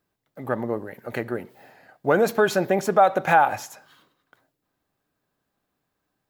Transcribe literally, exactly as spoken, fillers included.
I'm going to go green. Okay, green. When this person thinks about the past,